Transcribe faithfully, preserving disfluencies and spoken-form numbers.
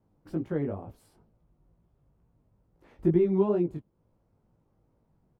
some trade-offs, to being willing to